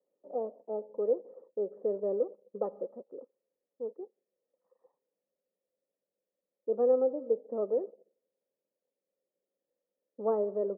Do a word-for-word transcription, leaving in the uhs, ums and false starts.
এক এক করে এক্স এর ভ্যালু বাড়তে থাকলো। ওকে, এবার আমাদের দেখতে হবে ওয়াই এর ভ্যালু